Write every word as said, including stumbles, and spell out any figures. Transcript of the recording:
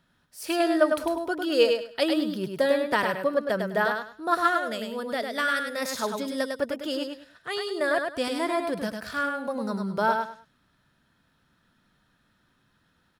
ꯁꯦꯜ ꯂꯧꯊꯣꯛꯄꯒꯤ ꯑꯩꯒꯤ ꯇꯔꯟ ꯇꯥꯔꯛꯄ ꯃꯇꯝꯗ ꯃꯍꯥꯛꯅ ꯑꯩꯉꯣꯟꯗ ꯂꯥꯟꯅ ꯁꯥꯎꯖꯤꯜꯂꯛꯄꯗꯒꯤ ꯑꯩꯅ ꯇꯦꯜꯂꯔ ꯑꯗꯨꯗ ꯈꯥꯡꯕ ꯉꯝꯕ